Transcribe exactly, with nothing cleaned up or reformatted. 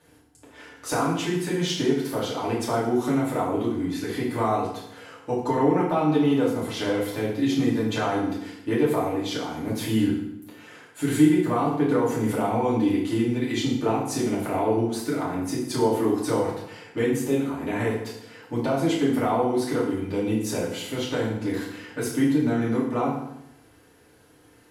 Gesamtschweizerisch stirbt fast alle zwei Wochen eine Frau durch häusliche Gewalt. Ob die Corona-Pandemie das noch verschärft hat, ist nicht entscheidend. Jeder Fall ist einer zu viel. Für viele gewaltbetroffene Frauen und ihre Kinder ist ein Platz in einem Frauenhaus der einzige Zufluchtsort, wenn es denn einen hat. Und das ist beim Frauenhaus Graubünden nicht selbstverständlich. Es bietet nämlich nur Platz